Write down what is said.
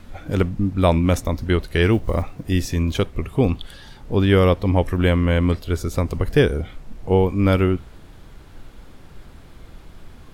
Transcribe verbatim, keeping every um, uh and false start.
eller bland mest antibiotika i Europa i sin köttproduktion. Och det gör att de har problem med multiresistenta bakterier. Och när du